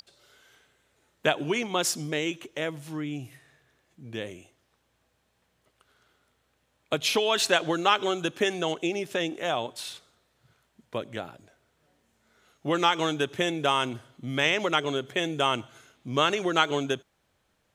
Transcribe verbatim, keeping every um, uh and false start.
that we must make every day. A choice that we're not going to depend on anything else but God. We're not going to depend on man. We're not going to depend on money. We're not going to